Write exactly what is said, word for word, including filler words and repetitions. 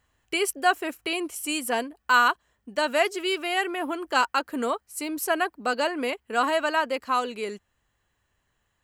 टिस द fifteenth season आ the ways we where मे हुनका एखनो सिम्पसनक बगलमे रहयवला देखाओल गेल।